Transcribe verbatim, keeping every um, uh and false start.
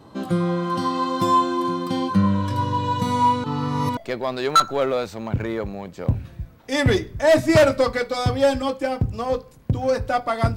Que cuando yo me acuerdo de eso me río mucho. Irving, ¿es cierto que todavía no, te ha, no tú estás pagando